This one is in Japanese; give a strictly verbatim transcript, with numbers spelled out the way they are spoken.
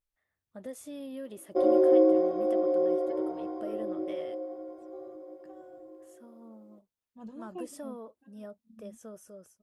私より先に帰ってるの見たことない人とかもいっぱいいるので、そうか。そう。まあ、どのまあ部会社も、署によって、うん、そうそうそ